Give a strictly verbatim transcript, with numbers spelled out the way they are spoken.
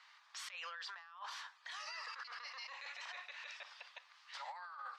sailor's mouth. Or